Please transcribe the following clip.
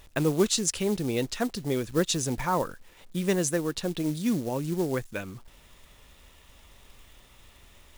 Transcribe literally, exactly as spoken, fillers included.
And the witches came to me and tempted me with riches and power, even as they were tempting you while you were with them.